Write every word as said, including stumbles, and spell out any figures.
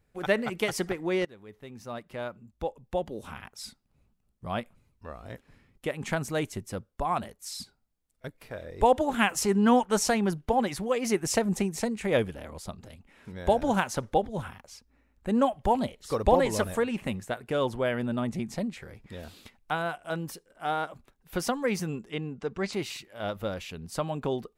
Well, then it gets a bit weirder with things like uh, bo bobble hats, right? Right. Getting translated to bonnets. Okay. Bobble hats are not the same as bonnets. What is it, the seventeenth century over there or something? Yeah. Bobble hats are bobble hats. They're not bonnets. Got a bonnets are frilly it. things that girls wear in the nineteenth century. Yeah. Uh, and uh, for some reason, in the British uh, version, someone called